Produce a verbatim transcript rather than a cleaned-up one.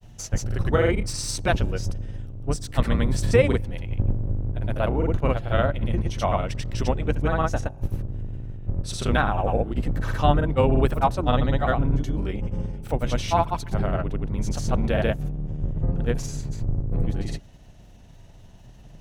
The great specialist was coming to stay with me, and that I would put her in his charge jointly with myself. So now we can come and go without alarming her unduly, for a shock to her would mean sudden death. This